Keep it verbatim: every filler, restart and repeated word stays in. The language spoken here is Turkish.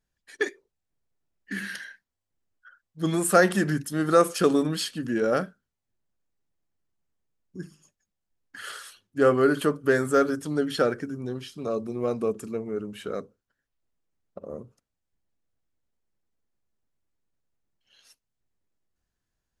Bunun sanki ritmi biraz çalınmış gibi ya. Ya böyle çok benzer ritimle bir şarkı dinlemiştim de adını ben de hatırlamıyorum şu an. Tamam.